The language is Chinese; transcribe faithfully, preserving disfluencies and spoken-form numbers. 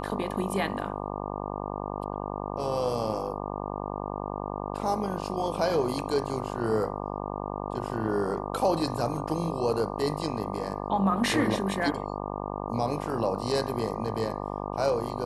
特别推荐的？呃，他们说还有一个就是就是靠近咱们中国的边境那边。哦，芒市是不是？芒市老街这边那边还有一个